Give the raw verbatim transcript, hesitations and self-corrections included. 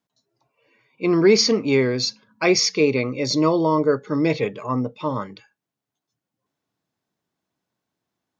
In recent years, ice skating is no longer permitted on the pond.